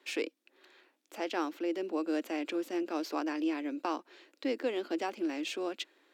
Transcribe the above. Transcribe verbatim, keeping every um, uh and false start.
税。财长弗雷登伯格在周三告诉澳大利亚人报，对个人和家庭来说，